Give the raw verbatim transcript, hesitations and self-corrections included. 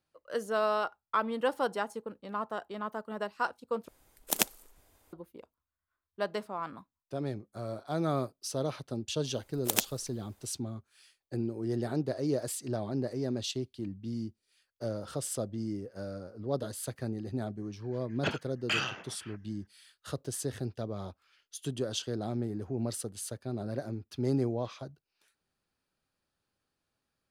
إذا عم ينرفض يعطيكم ينعطى ينعطاكم هذا الحق فيكم تطالبوا فيها لتدافعوا عنها. تمام. آه أنا صراحة بشجع كل الأشخاص اللي عم تسمع إنه يلي عندها أي أسئلة وعندها أي مشاكل ب آه خاصة بالوضع السكني اللي هن عم بيواجهوها، ما تترددوا تتصلوا بخط الساخن تبع استوديو أشغال عامة اللي هو مرصد السكن على رقم ثمانية واحد